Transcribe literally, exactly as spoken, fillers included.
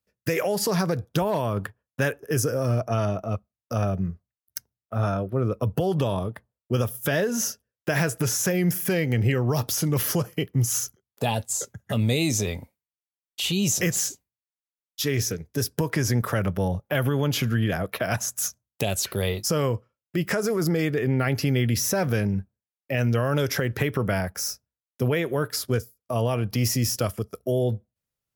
They also have a dog that is a, a, a um uh what are the, a bulldog with a fez that has the same thing, and he erupts into flames. That's amazing. Jesus. It's Jason. This book is incredible. Everyone should read Outcasts. That's great. So because it was made in nineteen eighty-seven and there are no trade paperbacks, the way it works with a lot of D C stuff with the old